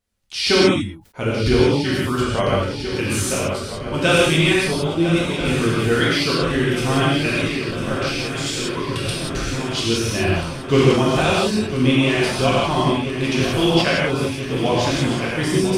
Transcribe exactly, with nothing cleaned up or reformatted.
show you how to build your first product and sell it. one thousand Maniacs will only be open for a very short period of time, and listen now. Go to one thousand maniacs dot com and get your full checklist that walks you through every single